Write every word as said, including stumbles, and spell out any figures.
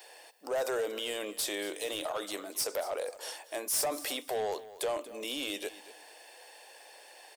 rather immune to any arguments about it. And some people don't need